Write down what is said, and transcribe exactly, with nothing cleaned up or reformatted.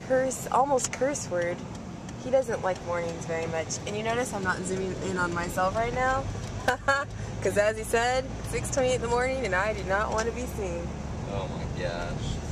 curse, almost curse word. He doesn't like warnings very much. And you notice I'm not zooming in on myself right now? Because as he said, six twenty-eight in the morning and I do not want to be seen. Oh my gosh.